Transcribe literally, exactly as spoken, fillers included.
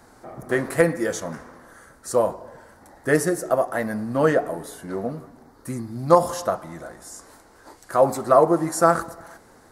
Den kennt ihr schon. So, das ist jetzt aber eine neue Ausführung, die noch stabiler ist. Kaum zu glauben, wie gesagt.